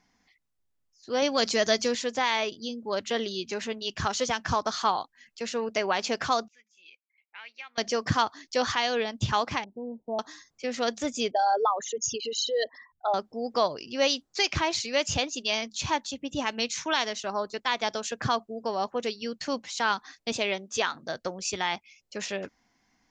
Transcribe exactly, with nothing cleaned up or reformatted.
所以我觉得就是在英国这里，就是你考试想考得好，就是得完全靠自己，然后要么就靠，就还有人调侃，就是说，就是说自己的老师其实是呃 Google，因为最开始，因为前几年 ChatGPT 还没出来的时候，就大家都是靠 Google 啊或者 YouTube 上那些人讲的东西来，就是。